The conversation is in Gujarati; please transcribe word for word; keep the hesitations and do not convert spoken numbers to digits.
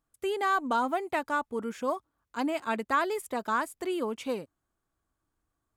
વસ્તીના બાવન ટકા પુરુષો અને અડતાલીસ ટકા સ્ત્રીઓ છે.